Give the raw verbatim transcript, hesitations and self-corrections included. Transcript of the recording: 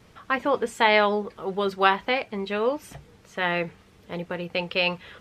I thought the sale was worth it in Joules, so anybody thinking,